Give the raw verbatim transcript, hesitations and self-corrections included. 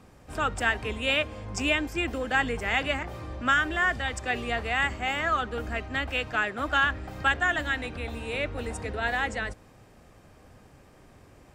सौ उपचार के लिए जीएमसी डोडा ले जाया गया है। मामला दर्ज कर लिया गया है और दुर्घटना के कारणों का पता लगाने के लिए पुलिस के द्वारा जांच